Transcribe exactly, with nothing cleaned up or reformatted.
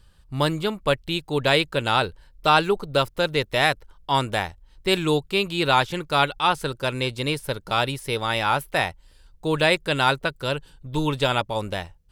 मंजमपट्टी कोडाईकनाल तालुक दफ्तर दे तैह्‌त औंदा ऐ ते लोकें गी राशन कार्ड हासल करने जनेही सरकारी सेवाएं आस्तै कोडाईकनाल तक्कर दूर जाना पौंदा ऐ।